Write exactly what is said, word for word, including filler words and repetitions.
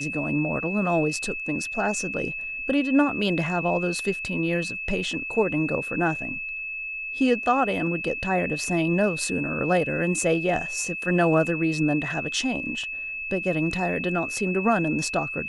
easygoing mortal and always took things placidly, but he did not mean to have all those fifteen years of patient courting go for nothing. He had thought Anne would get tired of saying no sooner or later and say yes, if for no other reason than to have a change, but getting tired did not seem to run in the Stockard